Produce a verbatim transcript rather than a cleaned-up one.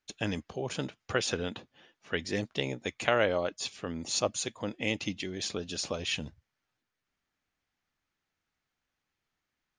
An important precedent for exempting the Karaites from subsequent anti-Jewish legislation.